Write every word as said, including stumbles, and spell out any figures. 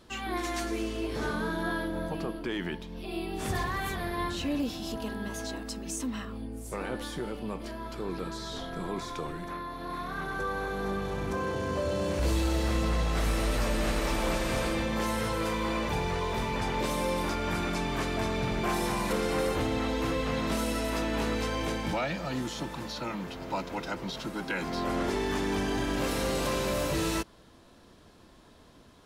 What up, David? Surely he could get a message out to me somehow. Perhaps you have not told us the whole story. Why are you so concerned about what happens to the dead?